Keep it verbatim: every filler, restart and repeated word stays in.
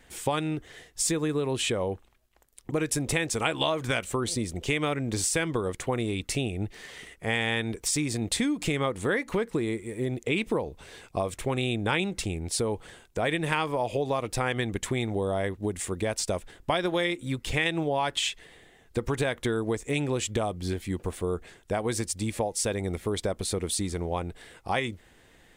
fun, silly little show. But it's intense, and I loved that first season. It came out in December of twenty eighteen, and season two came out very quickly in April of twenty nineteen. So I didn't have a whole lot of time in between where I would forget stuff. By the way, you can watch The Protector with English dubs if you prefer. That was its default setting in the first episode of season one. I